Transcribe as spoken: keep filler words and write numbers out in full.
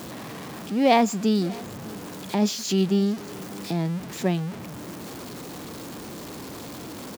U S D, S G D, and franc.